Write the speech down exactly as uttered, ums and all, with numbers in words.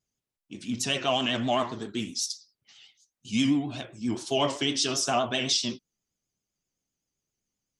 If you take on that mark of the beast, you, you forfeit your salvation.